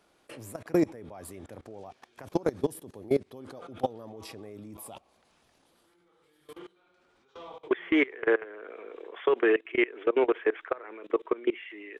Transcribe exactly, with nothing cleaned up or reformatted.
в закрытой базе Интерпола, к которой доступ имеют только уполномоченные лица. Усі особи, які звернулися з скаргами до комісії